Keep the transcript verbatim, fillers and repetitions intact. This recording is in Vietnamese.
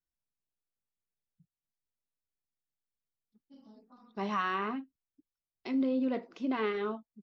Vậy hả? Em đi du lịch khi nào?